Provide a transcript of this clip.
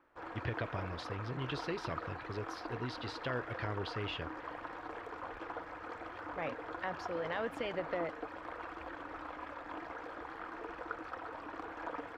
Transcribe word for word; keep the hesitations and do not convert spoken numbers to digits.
you pick up on those things and you just say something, because it's at least you start a conversation. Right, absolutely. And I would say that the